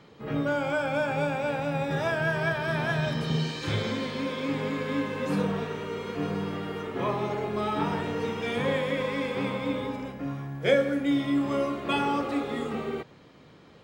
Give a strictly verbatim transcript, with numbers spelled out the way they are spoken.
Every knee will